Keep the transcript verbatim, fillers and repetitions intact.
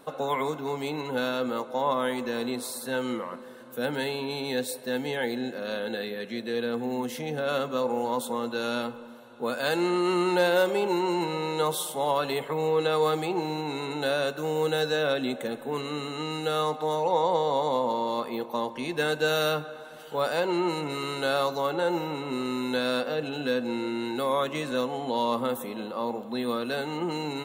يقعد منها مقاعد للسمع فمن يستمع الآن يجد له شهابا رصدا وأنا منا الصالحون ومنا دون ذلك كنا طرائق قددا وأنا ظننا أن لن نعجز الله في الأرض ولن